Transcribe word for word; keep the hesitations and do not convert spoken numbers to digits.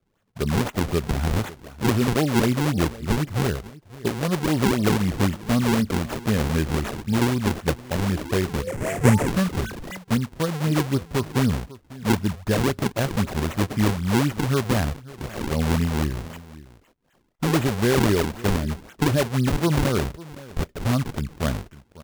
The mistress of the house was an old lady with white hair, but one of those old ladies whose unwrinkled skin is as smooth as the finest paper, and scented, impregnated with perfume, with the delicate essences that she had used in her bath for so many years. He was a very old friend who had never married, a constant friend,